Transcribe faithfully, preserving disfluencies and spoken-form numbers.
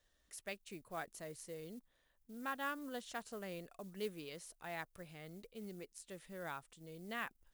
expect you quite so soon. Madame la Chatelaine oblivious, I apprehend, in the midst of her afternoon nap.